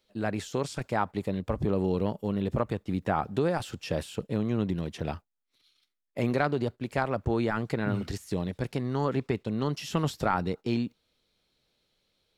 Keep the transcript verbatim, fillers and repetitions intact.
la risorsa che applica nel proprio lavoro o nelle proprie attività dove ha successo, e ognuno di noi ce l'ha, è in grado di applicarla poi anche nella nutrizione, perché non, ripeto, non ci sono strade, e il,